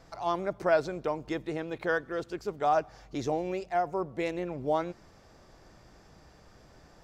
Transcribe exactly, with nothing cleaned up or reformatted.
omnipresent. Don't give to him the characteristics of God. He's only ever been in one